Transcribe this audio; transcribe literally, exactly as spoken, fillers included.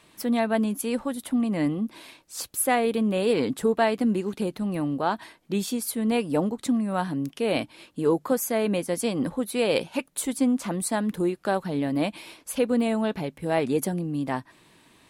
소니 알바니지 호주 총리는 십사일인 내일 조 바이든 미국 대통령과 리시 수넥 영국 총리와 함께 이 오커스하에 맺어진 호주의 핵 추진 잠수함 도입과 관련해 세부 내용을 발표할 예정입니다.